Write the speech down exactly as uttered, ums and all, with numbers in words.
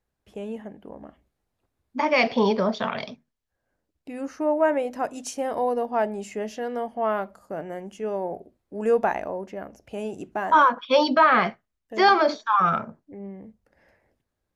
便宜很多嘛。大概便宜多少嘞？比如说外面一套一千欧的话，你学生的话可能就五六百欧这样子，便宜一半。啊，便宜半，这对，么爽。嗯，